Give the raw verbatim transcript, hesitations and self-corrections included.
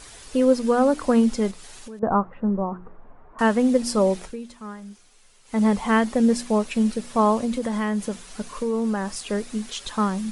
He was well acquainted with the auction block, having been sold three times, and had had the misfortune to fall into the hands of a cruel master each time.